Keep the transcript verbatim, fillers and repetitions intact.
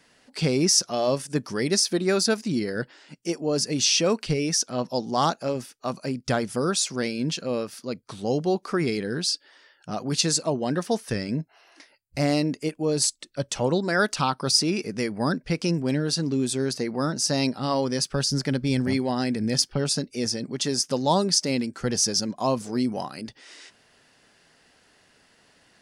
Case of the greatest videos of the year. It was a showcase of a lot of, of a diverse range of like global creators, uh, which is a wonderful thing. And it was a total meritocracy. They weren't picking winners and losers. They weren't saying, oh, this person's going to be in Rewind and this person isn't, which is the long-standing criticism of Rewind.